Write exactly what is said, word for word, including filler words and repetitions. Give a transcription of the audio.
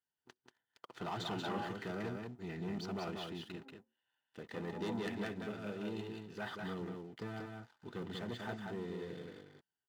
في العشر الأواخر كمان، يعني يوم سبعة وعشرين كده. فكان الدنيا هناك بقى ايه، زحمة وبتاع، وكان مش عارف حد